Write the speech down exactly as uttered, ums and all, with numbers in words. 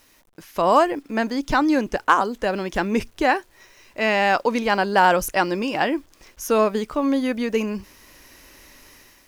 för, men vi kan ju inte allt, även om vi kan mycket, eh, och vill gärna lära oss ännu mer. Så vi kommer ju bjuda in